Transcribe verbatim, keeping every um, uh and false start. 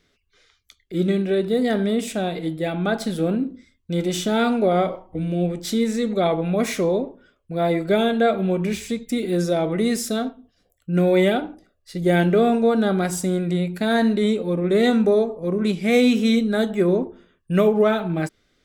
Eirindiro ry'enyamaishwa erya Maxizone nirishangwa omu bukiizi bwa bumosho bwa Uganda omu disitulikiti eza Buliisa, Nooya, Kiryandongo na Masindi kandi orurembo oruri haihi naryo norwa Masindi.